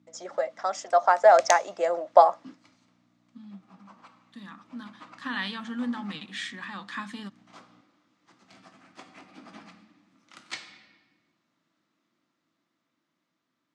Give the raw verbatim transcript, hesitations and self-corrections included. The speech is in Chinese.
机会，堂食的话再要加一点五磅。嗯，对啊，那看来要是论到美食还有咖啡的。